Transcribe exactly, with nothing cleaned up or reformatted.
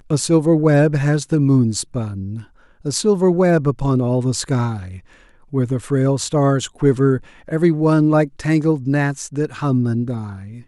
A silver web has the moon spun, a silver web upon all the sky, where the frail stars quiver, every one like tangled gnats that hum and die.